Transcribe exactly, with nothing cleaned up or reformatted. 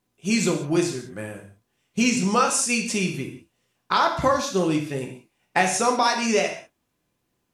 he's a wizard, man. He's must-see T V. I personally think, as somebody that